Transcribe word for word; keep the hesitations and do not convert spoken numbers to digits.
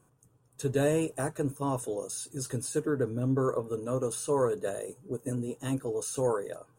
Today, "Acanthopholis" is considered a member of the Nodosauridae within the Ankylosauria.